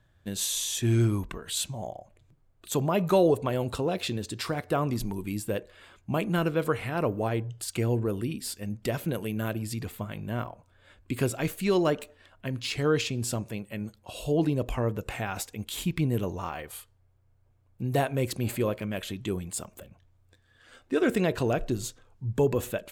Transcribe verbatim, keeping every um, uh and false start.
is super small. So my goal with my own collection is to track down these movies that might not have ever had a wide-scale release and definitely not easy to find now, because I feel like I'm cherishing something and holding a part of the past and keeping it alive. And that makes me feel like I'm actually doing something. The other thing I collect is Boba Fett